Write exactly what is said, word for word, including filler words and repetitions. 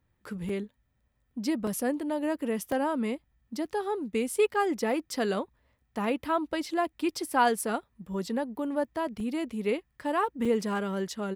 दुख भेल जे बसन्त नगरक रेस्तराँमे जतय हम बेसीकाल जाइत छलहुँ ताहि ठाम पछिला किछु सालसँ भोजनक गुणवत्ता धीरे धीरे खराब भेल जा रहल छल।